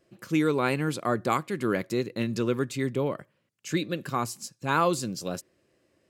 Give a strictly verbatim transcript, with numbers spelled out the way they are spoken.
Clear aligners are doctor-directed and delivered to your door. Treatment costs thousands less.